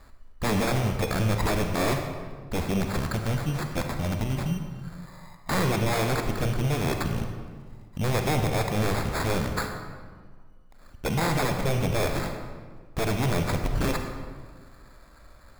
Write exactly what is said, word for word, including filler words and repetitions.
Kemudian untuk Anda keluarga, jadi apakah sudah kembali? Anda malas bukan kembali. Mengapa berlaku sesuatu? Benar dalam plan bebas, perginan seperti